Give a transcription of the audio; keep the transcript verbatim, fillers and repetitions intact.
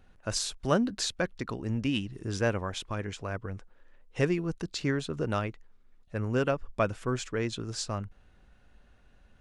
A splendid spectacle indeed is that of our spider's labyrinth, heavy with the tears of the night, and lit up by the first rays of the sun.